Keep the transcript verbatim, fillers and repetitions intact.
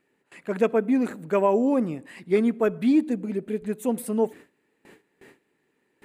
когда побил их в Гаваоне, и они побиты были пред лицом сынов